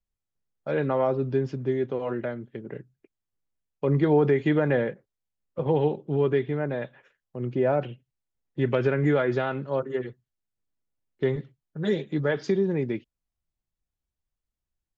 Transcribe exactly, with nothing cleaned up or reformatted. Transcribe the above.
अरे नवाजुद्दीन सिद्दीकी तो all time favourite. उनकी वो देखी मैंने, वो वो देखी मैंने उनकी यार, ये बजरंगी भाईजान और ये किंग। नहीं, ये वेब सीरीज नहीं देखी।